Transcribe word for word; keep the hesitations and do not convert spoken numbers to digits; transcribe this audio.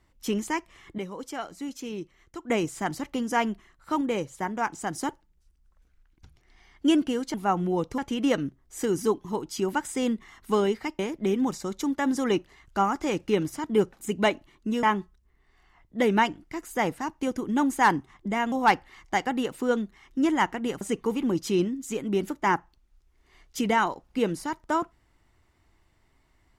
chính sách để hỗ trợ duy trì, thúc đẩy sản xuất kinh doanh, không để gián đoạn sản xuất. Nghiên cứu vào mùa thu thí điểm sử dụng hộ chiếu vaccine với khách đến một số trung tâm du lịch có thể kiểm soát được dịch bệnh như đang đẩy mạnh các giải pháp tiêu thụ nông sản đang thu hoạch tại các địa phương, nhất là các địa phương dịch covid mười chín diễn biến phức tạp. Chỉ đạo kiểm soát tốt